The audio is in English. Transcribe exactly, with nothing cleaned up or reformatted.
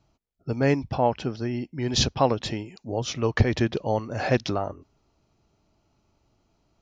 The main part of the municipality was located on a headland.